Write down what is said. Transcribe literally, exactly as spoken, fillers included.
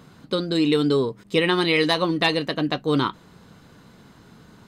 ಮತ್ತೊಂದು ಇಲ್ಲಿ ಒಂದು ಕಿರಣವನ್ನು ಎಳೆದಾಗ ಉಂಟಾಗಿರ್ತಕ್ಕಂಥ ಕೋನ.